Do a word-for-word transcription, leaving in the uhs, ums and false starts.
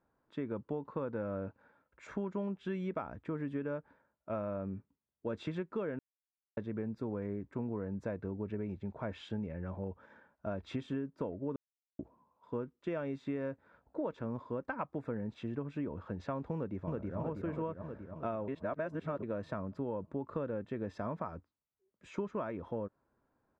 这个播客的初衷之一吧，就是觉得呃，我其实个人在这边作为中国人在德国这边已经快十年，然后呃，其实走过的路和这样一些过程和大部分人其实都是有很相通的地方的，然后所以说呃，我这个想做播客的这个想法说出来以后，